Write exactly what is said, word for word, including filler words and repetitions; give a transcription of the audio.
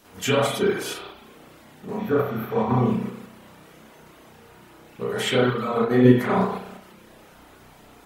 justice. Well, justice for whom? Like a shadow not of any kind.